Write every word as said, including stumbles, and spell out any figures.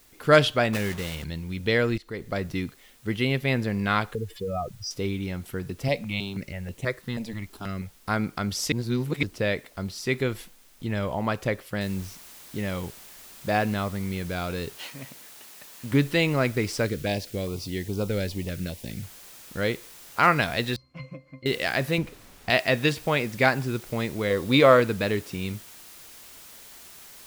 crushed by Notre Dame, and we barely scraped by Duke. Virginia fans are not going to fill out the stadium for the Tech game, and the Tech fans are going to come. I'm I'm sick of Tech. I'm sick of, you know, all my Tech friends, you know, bad-mouthing me about it. Good thing, like, they suck at basketball this year, because otherwise we'd have nothing, right? I don't know. I just, it, I think at, at this point it's gotten to the point where we are the better team.